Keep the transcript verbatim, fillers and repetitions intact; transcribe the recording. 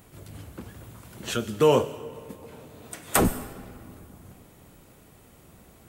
Shut the door.